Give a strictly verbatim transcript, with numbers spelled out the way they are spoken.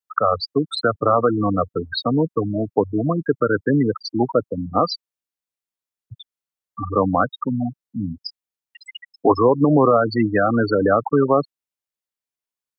подкасту все правильно написано, тому подумайте перед тим, як слухати нас в громадському місці. У жодному разі я не залякую вас